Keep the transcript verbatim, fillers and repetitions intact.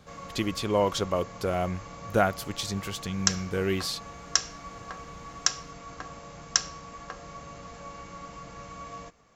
activity logs about um, that, which is interesting, and there is